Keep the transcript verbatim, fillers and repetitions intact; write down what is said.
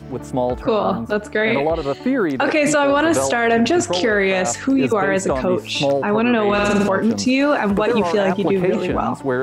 with small terms. Cool, that's great. And a lot of the theory. Okay, so I want to start. I'm just curious who you are as a coach. I want to know what's important to you and what you feel like you do really well.